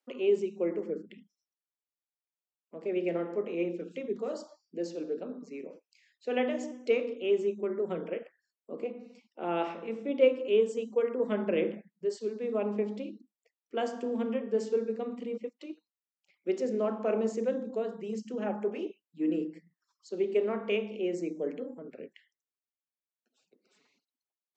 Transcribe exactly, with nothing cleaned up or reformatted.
A is equal to fifty. Okay, we cannot put A fifty because this will become zero. So let us take A is equal to one hundred. Okay, uh, if we take A is equal to one hundred, this will be one hundred fifty plus two hundred, this will become three hundred fifty, which is not permissible because these two have to be unique. So we cannot take A is equal to one hundred.